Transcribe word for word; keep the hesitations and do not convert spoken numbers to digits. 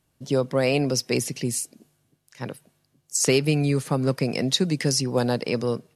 your brain was basically kind of saving you from looking into because you were not able